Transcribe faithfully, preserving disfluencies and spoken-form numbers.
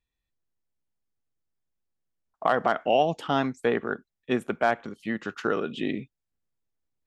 All right, my all-time favorite is the Back to the Future trilogy.